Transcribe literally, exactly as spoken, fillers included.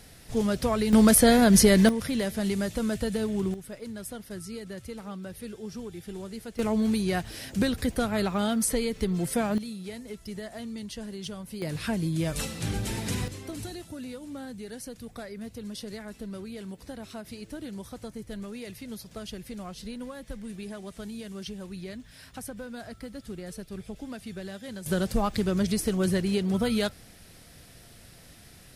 الحكومة تعلن مساء أمس أنه خلافا لما تم تداوله فإن صرف الزيادة العامة في الأجور في الوظيفة العمومية بالقطاع العام سيتم فعليا ابتداء من شهر جانفي الحالي. تنطلق اليوم دراسة قائمات المشاريع التنموية المقترحة في إطار المخطط التنموي ألفين وستة عشر ألفين وعشرين وتبويبها وطنيا وجهويا حسب ما أكدته رئاسة الحكومة في بلاغ أصدرته عقب مجلس وزاري مضيق